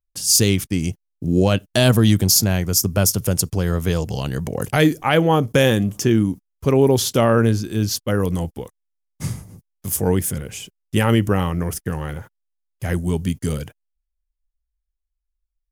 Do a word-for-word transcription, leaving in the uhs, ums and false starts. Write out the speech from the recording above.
safety, whatever you can snag that's the best defensive player available on your board. I, I want Ben to put a little star in his, his spiral notebook before we finish. Dyami Brown, North Carolina. Guy will be good.